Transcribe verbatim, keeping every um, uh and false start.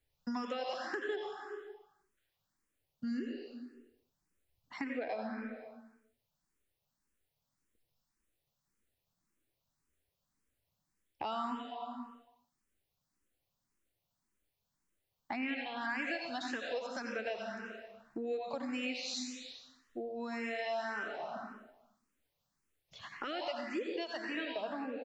الموضوع ده. امم حلو قوي. اه، ايوه انا عايزه اتمشى في وسط البلد وكورنيش و اه، ده جديد، ده تقريبا بقاله